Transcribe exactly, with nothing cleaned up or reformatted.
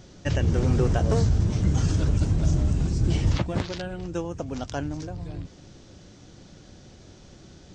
Natandong do ta to. Kuan ba na nang do tabunakan nang lang.